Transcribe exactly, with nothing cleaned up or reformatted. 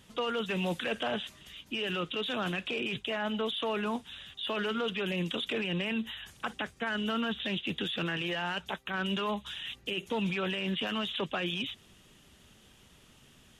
todos los demócratas y del otro se van a que ir quedando solo, solos los violentos que vienen atacando nuestra institucionalidad, atacando eh, con violencia a nuestro país.